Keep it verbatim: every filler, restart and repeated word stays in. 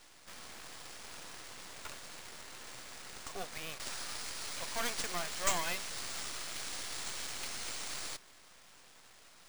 Cool beam. According to my drawing,